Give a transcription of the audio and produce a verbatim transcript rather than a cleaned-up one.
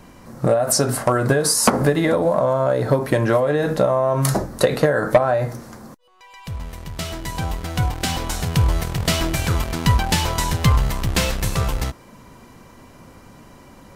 That's it for this video. Uh, I hope you enjoyed it. Um, take care. Bye.